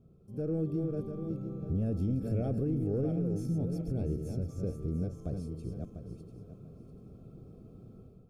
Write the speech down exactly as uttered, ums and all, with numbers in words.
С дороги ни один храбрый воин не смог справиться с этой напастью.